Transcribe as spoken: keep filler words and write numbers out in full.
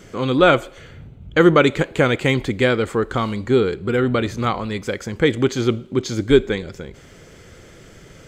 On the left, everybody kind of came together for a common good, but everybody's not on the exact same page, which is a which is a good thing, I think.